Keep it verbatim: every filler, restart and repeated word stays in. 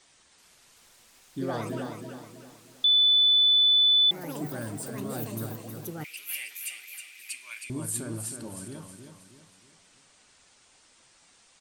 Ivano, tu pensa, immagina, inizio della storia.